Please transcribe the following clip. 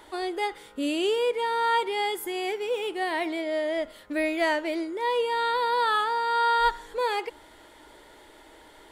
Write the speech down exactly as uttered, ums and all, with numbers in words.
ஈரார செவிகளில் விழவில்லையா